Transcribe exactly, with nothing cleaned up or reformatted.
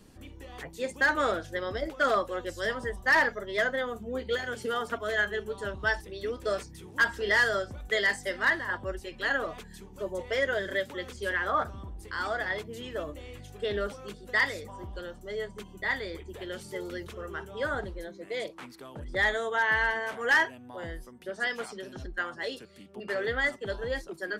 Aquí estamos, de momento, porque podemos estar, porque ya no tenemos muy claro si vamos a poder hacer muchos más minutos afilados de la semana, porque claro, como Pedro el reflexionador ahora ha decidido que los digitales, que los medios digitales y que los pseudoinformación y que no sé qué, pues ya no va a volar, pues no sabemos si nosotros entramos ahí. Mi problema es que el otro día, escuchando